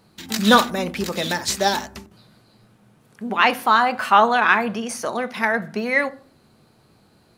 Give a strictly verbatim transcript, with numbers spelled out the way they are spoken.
Not many people can match that. Wi-Fi, caller I D, solar powered beer.